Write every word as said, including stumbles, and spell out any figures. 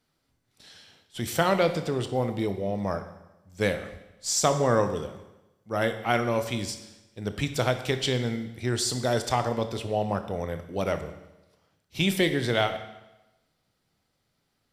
So he found out that there was going to be a Walmart there, somewhere over there, right? I don't know if he's in the Pizza Hut kitchen and here's some guys talking about this Walmart going in, whatever. He figures it out.